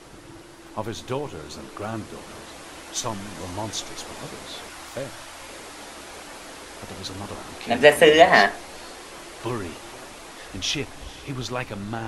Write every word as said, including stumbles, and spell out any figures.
Of his daughters and granddaughters, some were monsters, but others fair. But there was another who came. Buri. In shape, he was like a man.